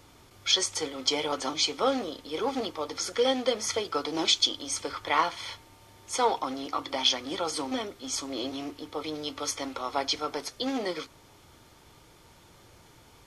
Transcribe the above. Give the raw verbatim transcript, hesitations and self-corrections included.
Wszyscy ludzie rodzą się wolni i równi pod względem swej godności i swych praw. Są oni obdarzeni rozumem i sumieniem i powinni postępować wobec innych